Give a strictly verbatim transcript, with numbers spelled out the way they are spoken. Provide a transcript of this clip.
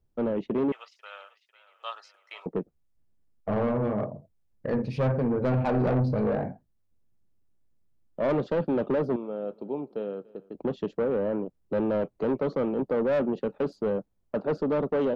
انا عشرين بس ظهر ستين وكده. اه، انت شايف ان ده الحل الامثل يعني؟ اه انا شايف انك لازم آه، تقوم ت- ت- تتمشى شويه يعني، لانك انت اصلا انت قاعد مش هتحس، هتحس ظهرك وجع